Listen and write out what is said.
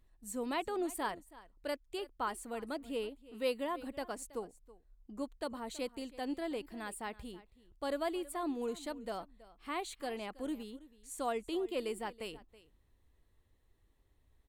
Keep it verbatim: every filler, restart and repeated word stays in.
झोमॅटोनुसार, प्रत्येक पासवर्डमध्ये वेगळा घटक असतो, गुप्त भाषेतील तंत्रलेखनासाठी, परवलीचा मूळ शब्द हॅश करण्यापूर्वी सॉल्टिंग केले जाते.